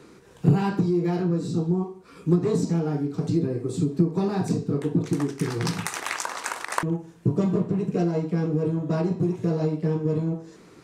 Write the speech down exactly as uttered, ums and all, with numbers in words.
राति एघार बजीसम्म म देशका लागि खटिरहेको छु। त्यो कला क्षेत्रको प्रतिनिधित्व गर्छु। भूकम्प पीडितका लागि काम गर्यौं, बाढी पीडितका लागि काम गर्यौं।